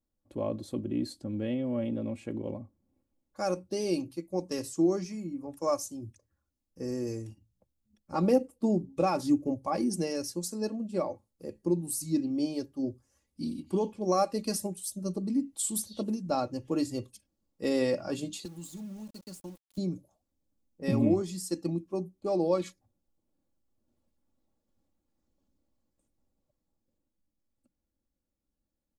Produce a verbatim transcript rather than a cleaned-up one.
atuado sobre isso também ou ainda não chegou lá? Cara, tem. O que acontece? Hoje, vamos falar assim, a meta do Brasil como país, né, é ser o celeiro mundial. É produzir alimento. E, por outro lado, tem a questão de sustentabil- sustentabilidade, né? Por exemplo, é, a gente reduziu muito a questão do químico. É, Uhum. hoje você tem muito produto biológico.